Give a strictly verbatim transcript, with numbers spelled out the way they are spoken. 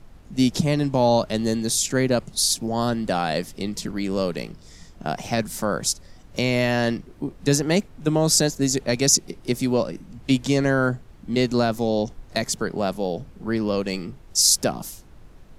the cannonball and then the straight-up swan dive into reloading uh, head first. And does it make the most sense? These, I guess, if you will, beginner, mid-level, expert level reloading stuff.